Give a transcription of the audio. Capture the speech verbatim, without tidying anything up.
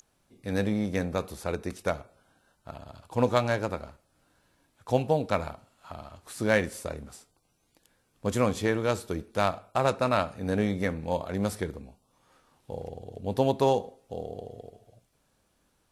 エネルギー源だとされてきたこの考え方が根本から覆りつつあります。もちろんシェールガスといった新たなエネルギー源もありますけれども、もともと